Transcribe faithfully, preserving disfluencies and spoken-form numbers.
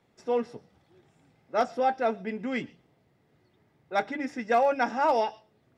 Also, that's what I've been doing. Lakini sijaona hawa